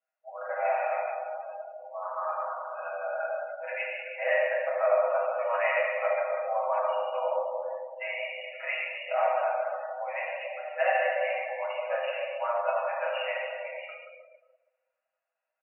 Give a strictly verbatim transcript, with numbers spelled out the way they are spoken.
cinquantanove per cento, quindi